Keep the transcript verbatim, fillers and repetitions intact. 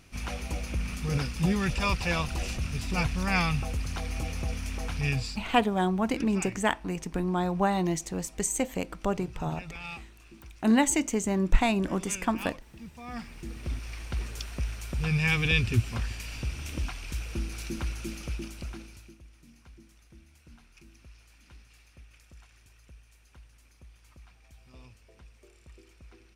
where the newer telltale is flapping around is... head around what it means exactly to bring my awareness to a specific body part. Unless it is in pain or discomfort, too far, then have it in too far.